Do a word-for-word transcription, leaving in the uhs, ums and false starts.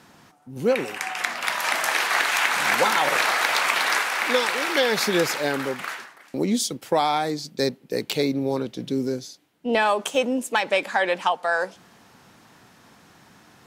Really? Wow. Now, let me ask you this, Amber. Were you surprised that, that Caden wanted to do this? No, Caden's my big-hearted helper.